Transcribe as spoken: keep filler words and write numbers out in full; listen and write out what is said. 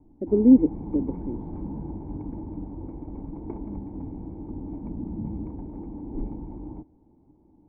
I believe it, said the priest.